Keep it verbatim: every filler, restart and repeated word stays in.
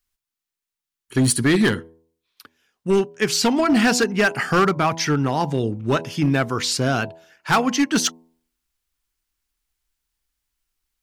Pleased to be here. Well, if someone hasn't yet heard about your novel, What He Never Said, how would you describe